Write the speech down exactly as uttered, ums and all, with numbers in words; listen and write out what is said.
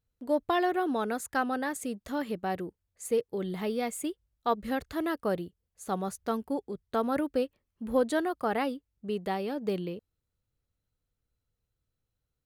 ଗୋପାଳର ମନସ୍କାମନା ସିଦ୍ଧ ହେବାରୁ ସେ ଓହ୍ଲାଇ ଆସି ଅଭ୍ୟର୍ଥନା କରି ସମସ୍ତଙ୍କୁ ଉତ୍ତମ ରୂପେ ଭୋଜନ କରାଇ ବିଦାୟ ଦେଲେ।